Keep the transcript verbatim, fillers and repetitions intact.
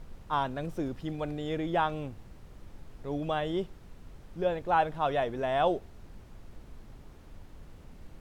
อ่านหนังสือพิมพ์วันนี้หรือยังรู้ไหมเรื่องนี้กลายเป็นข่าวใหญ่ไปแล้ว